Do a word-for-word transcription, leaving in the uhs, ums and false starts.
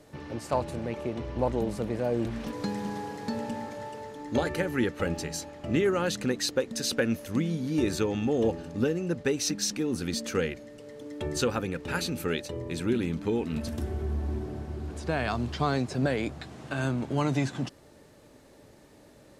and started making models of his own. Like every apprentice, Neeraj can expect to spend three years or more learning the basic skills of his trade. So having a passion for it is really important. Today I'm trying to make um, one of these